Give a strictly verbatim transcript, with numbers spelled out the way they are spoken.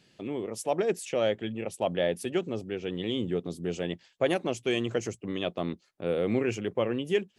Ну, расслабляется человек или не расслабляется, идет на сближение или не идет на сближение. Понятно, что я не хочу, чтобы меня там э, мурыжили пару недель,